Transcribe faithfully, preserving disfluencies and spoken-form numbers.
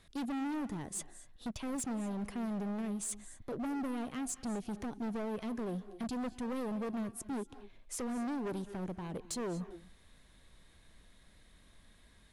Even Neil does. He tells me I am kind and nice, but one day I asked him if he thought me very ugly, and he looked away and would not speak, so I knew what he felt about it too.